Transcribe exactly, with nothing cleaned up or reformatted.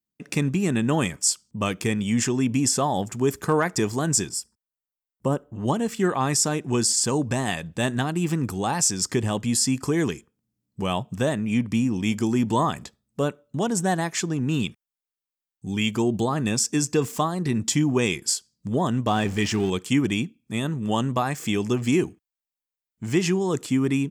It can be an annoyance, but can usually be solved with corrective lenses. But what if your eyesight was so bad that not even glasses could help you see clearly? Well, then you'd be legally blind. But what does that actually mean? Legal blindness is defined in two ways, one by visual acuity and one by field of view. Visual acuity